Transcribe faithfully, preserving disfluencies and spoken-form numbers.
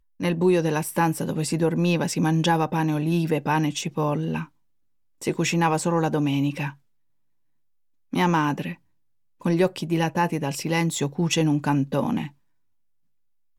Nel buio della stanza dove si dormiva si mangiava pane e olive, pane e cipolla. Si cucinava solo la domenica. Mia madre, con gli occhi dilatati dal silenzio, cuce in un cantone.